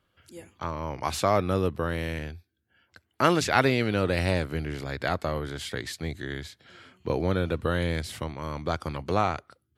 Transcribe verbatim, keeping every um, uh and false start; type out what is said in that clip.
Yeah. Um, I saw another brand. Honestly, I didn't even know they had vendors like that. I thought it was just straight sneakers. But one of the brands from um, Black on the Block,